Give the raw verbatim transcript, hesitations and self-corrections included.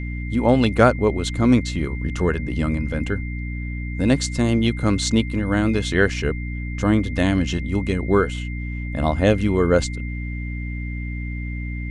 "You only got what was coming to you," retorted the young inventor. "The next time you come sneaking around this airship, trying to damage it, you'll get worse, and I'll have you arrested."